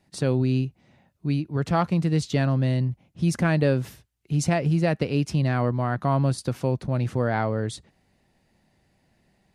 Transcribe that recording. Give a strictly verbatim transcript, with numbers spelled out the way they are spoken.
So we we we're talking to this gentleman. He's kind of he's had he's at the eighteen hour mark, almost a full twenty-four hours.